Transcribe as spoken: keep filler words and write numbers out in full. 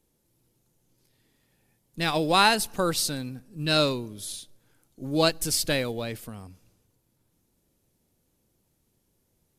Now, a wise person knows what to stay away from.